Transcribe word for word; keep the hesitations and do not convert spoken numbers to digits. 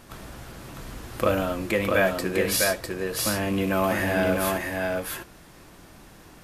But um, getting but, back to um, this, getting back to this plan, you know, I have, you know, I have.